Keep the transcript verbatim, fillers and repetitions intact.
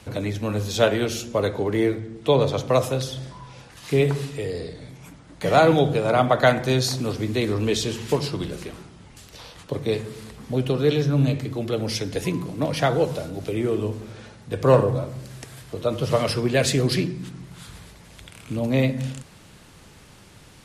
Mecanismos necesarios para cubrir todas as prazas que eh, quedaron ou quedarán vacantes nos vindeiros meses por xubilación. Porque moitos deles non é que cumplan os sesenta e cinco, non, xa agotan o período de prórroga. Por tanto, se van a xubilar sí ou sí. Non é